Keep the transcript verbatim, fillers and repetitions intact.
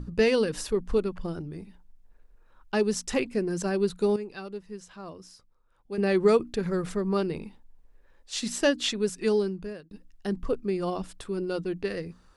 Bailiffs were put upon me. I was taken as I was going out of his house, when I wrote to her for money. She said she was ill in bed, and put me off to another day.